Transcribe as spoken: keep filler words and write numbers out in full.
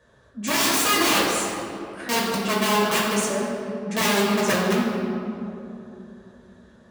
Drive silence! Cried the cavalry officer, drawing his own.